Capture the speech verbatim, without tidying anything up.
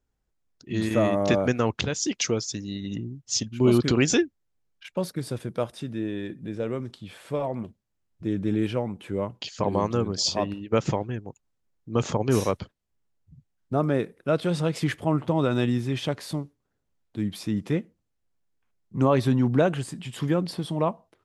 Et peut-être Ça, maintenant en classique, tu vois, si, si le je mot est pense que, autorisé. je pense que ça fait partie des, des albums qui forment des, des légendes, tu vois, Qui forme de, un homme de- dans le aussi. rap. Il m'a formé, moi. Il m'a formé au rap. Non, mais là, tu vois, c'est vrai que si je prends le temps d'analyser chaque son de Ipséité, Noir is the New Black, je sais, tu te souviens de ce son-là?